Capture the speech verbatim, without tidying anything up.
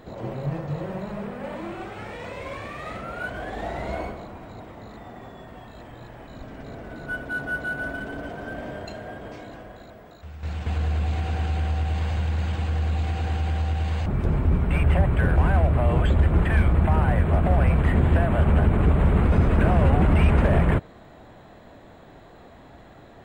Detector, milepost two five point seven. No defects.